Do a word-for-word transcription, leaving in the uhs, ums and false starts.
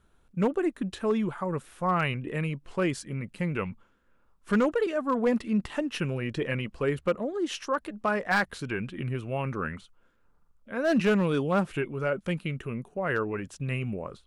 Nobody could tell you how to find any place in the kingdom, for nobody ever went intentionally to any place, but only struck it by accident in his wanderings, and then generally left it without thinking to inquire what its name was.